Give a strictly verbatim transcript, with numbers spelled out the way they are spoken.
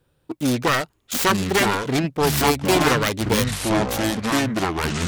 ಈಗ ಶಬ್ದ ರಿಂಪೋಚೆ ಕೇಂದ್ರವಾಗಿದೆ.